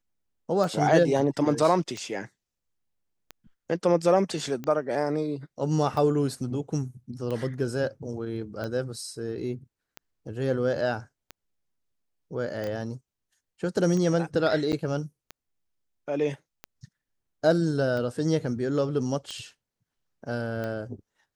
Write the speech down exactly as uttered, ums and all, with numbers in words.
هو عشان وعادي جامد يعني، انت ما يا باشا. اتظلمتش يعني، انت ما اتظلمتش للدرجة يعني. هم حاولوا يسندوكم بضربات جزاء ويبقى ده، بس ايه، الريال واقع، واقع يعني. شفت لامين يامال طلع قال ايه كمان؟ قال ايه؟ قال رافينيا كان بيقول له قبل الماتش، آه